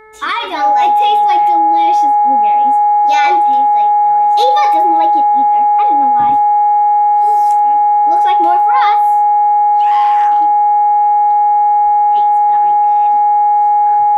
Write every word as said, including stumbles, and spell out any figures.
I don't like it. It tastes like delicious blueberries. Yeah, it tastes like delicious. Ava doesn't like it either. I don't know why. Looks like more for us. Yeah! Thanks, but aren't good.